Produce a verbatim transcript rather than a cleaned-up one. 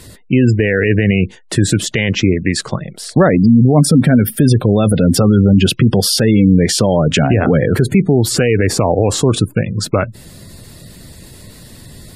is there, if any, to substantiate these claims? Right. You want some kind of physical evidence other than just people saying they saw a giant yeah, wave. Because people say they saw all sorts of things, but